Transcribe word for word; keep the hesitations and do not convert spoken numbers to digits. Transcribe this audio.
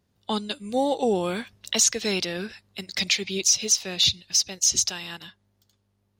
On "More Ore", Escovedo contributes his version of Spencer's Diana.